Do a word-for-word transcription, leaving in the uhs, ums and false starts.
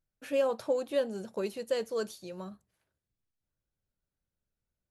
是要偷卷子回去再做题吗？